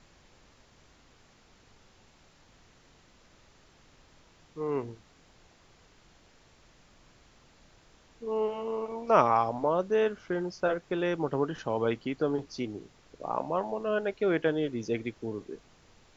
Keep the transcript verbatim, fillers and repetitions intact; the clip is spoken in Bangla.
হুম। উম, না, আমাদের ফ্রেন্ড সার্কেলে মোটামুটি সবাইকেই তো আমি চিনি। তো আমার মনে হয় না কেউ এটা নিয়ে ডিসএগ্রি করবে।